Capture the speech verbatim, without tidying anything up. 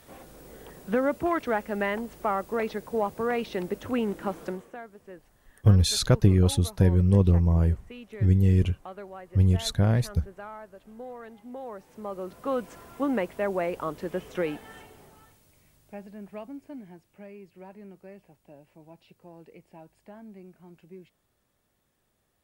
The report recommends far greater cooperation between customs services. Un es skatījos uz tevi un nodomāju, viņa ir, viņa ir skaista. President Robinson has praised Radio Noguesata for what she called its outstanding contribution.